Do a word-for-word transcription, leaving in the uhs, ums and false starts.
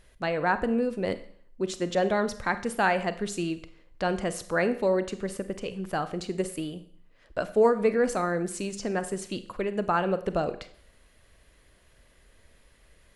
By a rapid movement, which the gendarme's practiced eye had perceived, Dantès sprang forward to precipitate himself into the sea, but four vigorous arms seized him as his feet quitted the bottom of the boat.